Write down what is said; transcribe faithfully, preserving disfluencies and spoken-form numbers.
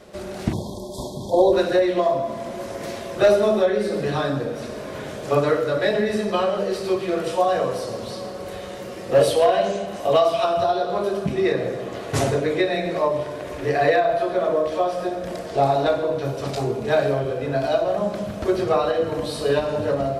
all the day long. That's not the reason behind it. But the, the main reason behind it is to purify ourselves. That's why Allah subhanahu wa ta'ala put it clear at the beginning of the ayat talking about fasting. لَعَلَّكُمْ تَتَّقُونَ يَا أَيُّهَا الَّذِينَ آمَنُوا كُتِبَ عَلَيْكُمُ الصِّيَامُ كَمَا